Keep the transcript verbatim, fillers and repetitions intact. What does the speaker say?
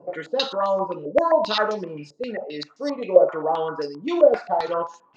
after Seth Rollins, and the world title means Cena is free to go after Rollins, and the U S title